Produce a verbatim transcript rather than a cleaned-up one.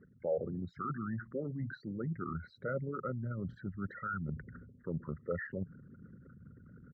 Following surgery four weeks later, Stadler announced his retirement from professional.